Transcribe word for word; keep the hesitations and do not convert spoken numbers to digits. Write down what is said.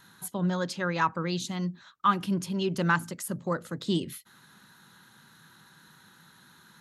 military operation on continued domestic support for Kyiv.